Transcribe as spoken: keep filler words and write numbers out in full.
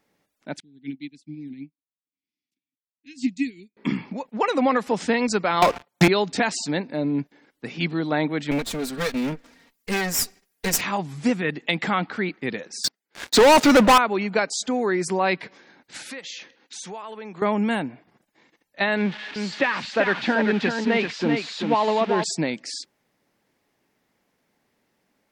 That's where we're going to be this morning. As you do, one of the wonderful things about the Old Testament and the Hebrew language in which it was written is, is how vivid and concrete it is. So all through the Bible, you've got stories like fish swallowing grown men, and staffs that are turned into snakes and swallow other snakes.